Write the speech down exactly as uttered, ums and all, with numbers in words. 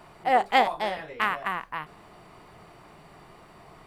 เออเออเอออ่ะอ่ะอ่ะ